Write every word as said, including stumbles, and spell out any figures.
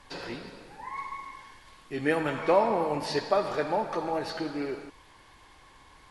Et mais en même temps, on ne sait pas vraiment comment est-ce que le,